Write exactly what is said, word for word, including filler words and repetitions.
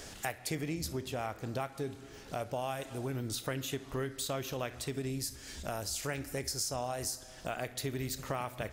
activities which are conducted uh, by the Women's Friendship Group, social activities, uh, strength exercise uh, activities, craft activities.